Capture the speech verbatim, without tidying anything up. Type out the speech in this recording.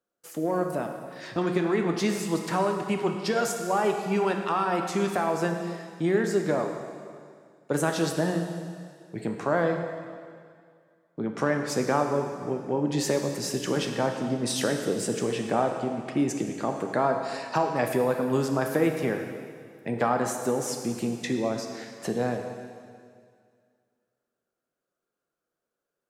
Four of them. And we can read what Jesus was telling the people just like you and I two thousand years ago. But it's not just then. We can pray. We can pray and say, God, what, what, what would you say about this situation? God, can you give me strength for this situation? God, give me peace, give me comfort. God, help me. I feel like I'm losing my faith here. And God is still speaking to us today.